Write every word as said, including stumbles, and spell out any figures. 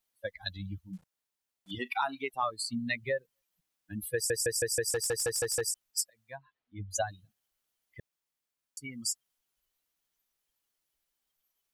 ፈቃድ ይሁን። ይህ ቃል ጌታው ሲነገር መንፈስ ጸጋ ይብዛል።